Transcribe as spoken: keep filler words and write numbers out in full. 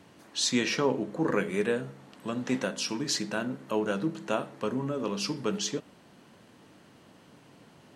Si això ocorreguera, l'entitat sol·licitant haurà d'optar per una de les subvencions.